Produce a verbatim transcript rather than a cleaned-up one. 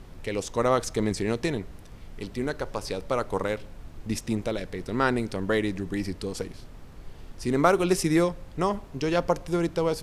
que los quarterbacks que mencioné no tienen. Él tiene una capacidad para correr distinta a la de Peyton Manning, Tom Brady, Drew Brees y todos ellos. Sin embargo, él decidió, no, yo ya a partir de ahorita voy a